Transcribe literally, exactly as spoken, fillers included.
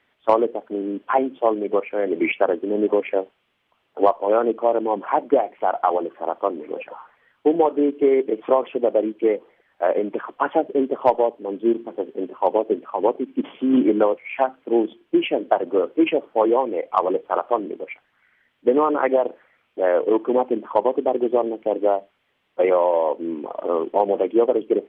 سال تقریبی پنج سال می باشه، یعنی بیشتر از این می باشه و پایان کار ما حد اکثر اول سرطان می باشه. اون ماده که اصرار شده برای که انتخاب پس از انتخابات، منظور پس از انتخابات انتخاباتی که سی الی شصت روز پیش از برگزاری پیش از پایان اول سرطان می باشه. بنابراین اگر حکومت انتخابات برگزار نکرده و یا آمادگی ها برای گرفتن